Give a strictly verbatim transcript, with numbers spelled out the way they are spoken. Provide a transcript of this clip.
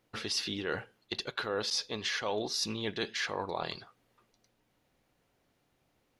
surface feeder; it occurs in shoals near the shoreline.